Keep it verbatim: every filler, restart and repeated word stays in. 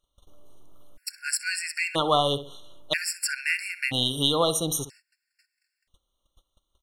I suppose he's been that way ever since I met him. He, he always seems to